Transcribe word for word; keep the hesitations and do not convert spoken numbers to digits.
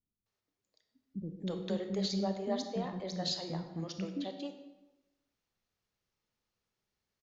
Doktore tesi bat idaztea ez da zaila, moztu txatxit.